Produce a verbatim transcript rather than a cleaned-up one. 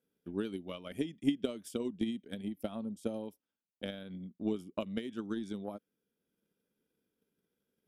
really well. Like he he dug so deep and he found himself and was a major reason why